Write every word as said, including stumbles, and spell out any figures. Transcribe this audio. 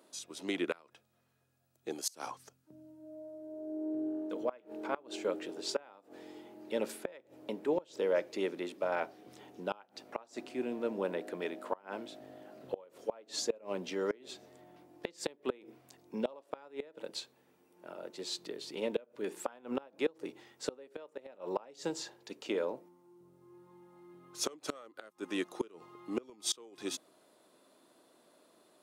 was meted out in the South. The white power structure of the South, in effect, endorsed their activities by not prosecuting them when they committed crimes, or if whites sat on juries, they simply nullify the evidence. Uh, just, just end up with find them not guilty. So they felt they had a license to kill. Sometime after the acquittal, Milam sold his